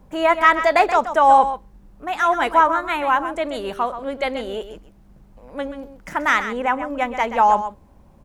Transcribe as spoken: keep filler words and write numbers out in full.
เคลียร์กันจะได้จบจบไม่เอาหมายความว่าไงวะมึงจะหนีเขามึงจะหนีมึงขนาดนี้แล้วมึงยังจะยอม